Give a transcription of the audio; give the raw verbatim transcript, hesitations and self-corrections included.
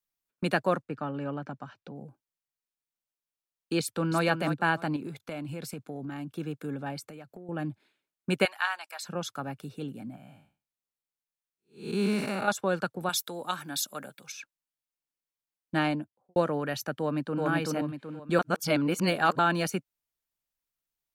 Mitä Korppikalliolla tapahtuu. Istun nojaten päätäni yhteen Hirsipuumäen kivipylväistä ja kuulen, miten äänekäs roskaväki hiljenee. Kasvoilta kuvastuu ahnas odotus. Näen huoruudesta tuomitun naisen, jota semnisne alkaan ja sitten